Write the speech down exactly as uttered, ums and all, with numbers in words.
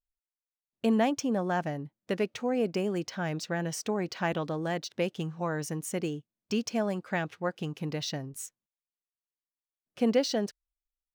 In nineteen eleven, the Victoria Daily Times ran a story titled "Alleged Baking Horrors in City," detailing cramped working conditions. Conditions